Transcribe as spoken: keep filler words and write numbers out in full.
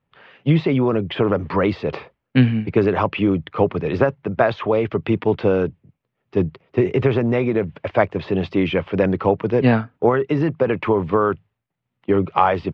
You say you want to sort of embrace it mm-hmm. because it helps you cope with it. Is that the best way for people to, to, to, if there's a negative effect of synesthesia, for them to cope with it? Yeah. Or is it better to avert your eyes if